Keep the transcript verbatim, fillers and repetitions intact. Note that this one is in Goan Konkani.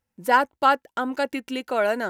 जातपात आमकां तितली कळना.